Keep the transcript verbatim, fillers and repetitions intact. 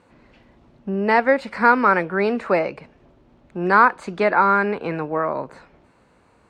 Never to come on a green twig. Not to get on in the world.